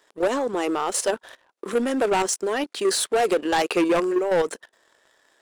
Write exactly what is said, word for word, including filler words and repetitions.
"Well, my master, remember last night you swaggered like a young lord."